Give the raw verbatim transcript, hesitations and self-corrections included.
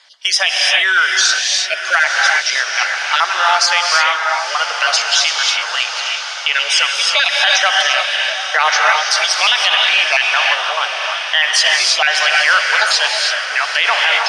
He's had years of practice with Jared Goff. Amon-Ra Saint Brown, one of the best receivers in the league. You know, so he's got to catch up to Josh Allen. He's not going to be that number one. And some of these guys like Garrett Wilson, you know, they don't have